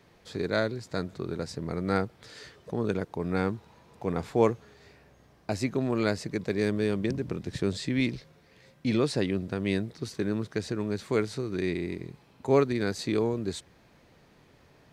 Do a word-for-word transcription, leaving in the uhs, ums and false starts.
federales, tanto de la Semarnat como de la CONAM, CONAFOR, así como la Secretaría de Medio Ambiente y Protección Civil, y los ayuntamientos tenemos que hacer un esfuerzo de coordinación, de